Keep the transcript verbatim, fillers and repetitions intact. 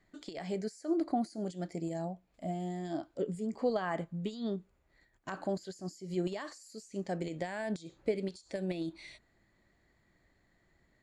que a redução do consumo de material, é, vincular B I M à construção civil e à sustentabilidade permite também